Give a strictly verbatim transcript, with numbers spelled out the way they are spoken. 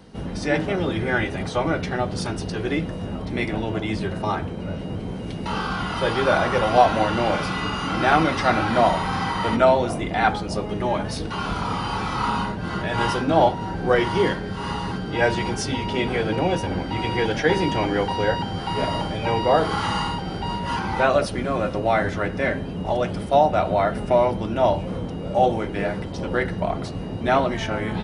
See, I can't really hear anything, so I'm going to turn up the sensitivity to make it a little bit easier to find. So I do that, I get a lot more noise. Now I'm going to try to null. The null is the absence of the noise. And there's a null right here. Yeah, as you can see, you can't hear the noise anymore. You can hear the tracing tone real clear, yeah, and no garbage. That lets me know that the wire's right there. I'll like to follow that wire, follow the null, all the way back to the breaker box. Now let me show you